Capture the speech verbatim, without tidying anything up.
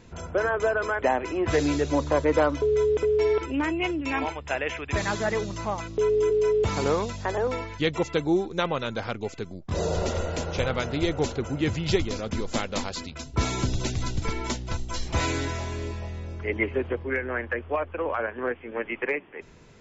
به نظر من در این زمینه معتقدم من نمیدونم ما مطلع شدیم به نظر اونها. هلو هلو یک گفتگو نمانند هر گفتگو. شنونده گفتگوی ویژه رادیو فردا هستید. El dieciocho de julio del noventa y cuatro a las nueve cincuenta y tres